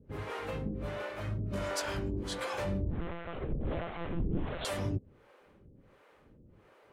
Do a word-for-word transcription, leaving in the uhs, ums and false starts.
The time was gone. It was fun.